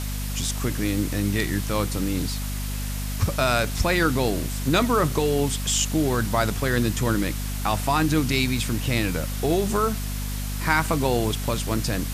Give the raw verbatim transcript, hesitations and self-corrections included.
just quickly and, and get your thoughts on these. Uh, player goals. Number of goals scored by the player in the tournament. Alphonso Davies from Canada. Over half a goal was plus one ten.